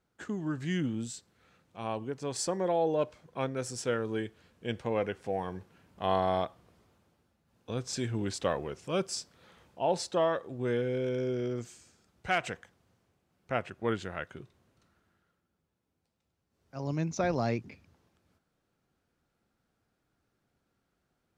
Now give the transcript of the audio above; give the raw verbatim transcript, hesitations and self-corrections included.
cool reviews. Uh, we get to sum it all up unnecessarily in poetic form. Uh, let's see who we start with. Let's. I'll start with Patrick. Patrick, what is your haiku? Elements I like.